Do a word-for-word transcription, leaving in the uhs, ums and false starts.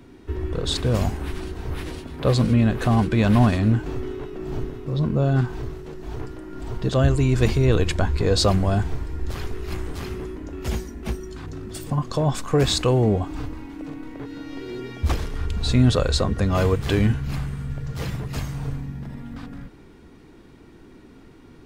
But still, doesn't mean it can't be annoying. Wasn't there... Did I leave a healage back here somewhere? Fuck off, Crystal! Seems like something I would do.